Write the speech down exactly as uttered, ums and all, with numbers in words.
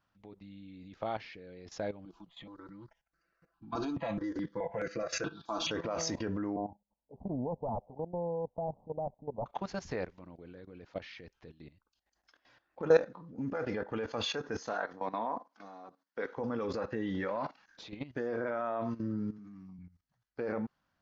tipo di, di fasce e sai come funzionano. Ma tu intendi tipo quelle fasce, fasce classiche blu? Sì, esatto, come passo massimo. Ma a cosa servono quelle, quelle fascette lì? Quelle, in pratica quelle fascette servono, eh, per come le ho usate io, Sì? per, ehm, per